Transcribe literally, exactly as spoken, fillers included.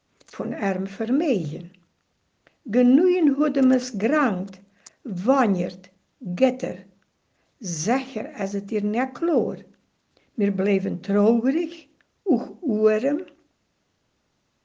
von arm vermeilen. Genoeien hoedemes grangt, wanneert, getter, zecher als het hier niet kloor. Wir bleven traurig, auch arm.